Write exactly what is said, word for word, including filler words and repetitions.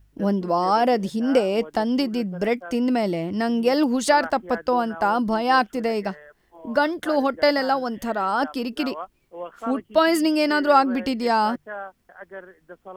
ಒಂದ್ ವಾರದ್ ಹಿಂದೆ ತಂದಿದ್ದಿದ್ ಬ್ರೆಡ್ ತಿಂದ್ಮೇಲೆ ನಂಗೆಲ್ಲ್ ಹುಷಾರ್ ತಪ್ಪತ್ತೋ ಅಂತ ಭಯ ಆಗ್ತಿದೆ ಈಗ. ಗಂಟ್ಲು, ಹೊಟ್ಟೆಲೆಲ್ಲ ಒಂಥರ ಕಿರಿಕಿರಿ. ಫುಡ್ ಪಾಯ್ಸನಿಂಗ್ ಏನಾದ್ರೂ ಆಗ್ಬಿಟಿದ್ಯಾ?